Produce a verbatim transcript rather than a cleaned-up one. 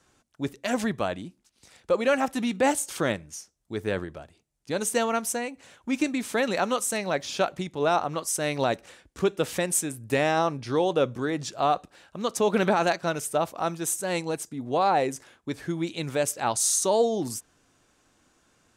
with everybody, but we don't have to be best friends with everybody. Do you understand what I'm saying? We can be friendly. I'm not saying like shut people out. I'm not saying like put the fences down, draw the bridge up. I'm not talking about that kind of stuff. I'm just saying let's be wise with who we invest our souls